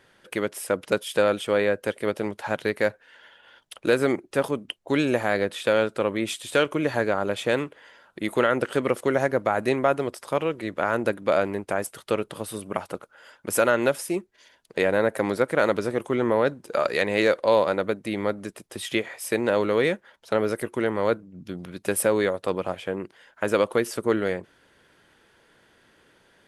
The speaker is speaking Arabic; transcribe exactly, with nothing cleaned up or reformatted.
تركيبة الثابتة تشتغل شوية، التركيبات المتحركة لازم تاخد كل حاجة، تشتغل طرابيش، تشتغل كل حاجة علشان يكون عندك خبرة في كل حاجة. بعدين بعد ما تتخرج يبقى عندك بقى ان انت عايز تختار التخصص براحتك. بس انا عن نفسي يعني انا كمذاكرة انا بذاكر كل المواد. آه، يعني هي اه انا بدي مادة التشريح سن اولوية، بس انا بذاكر كل المواد ب- بتساوي يعتبر، عشان عايز ابقى كويس في كله يعني.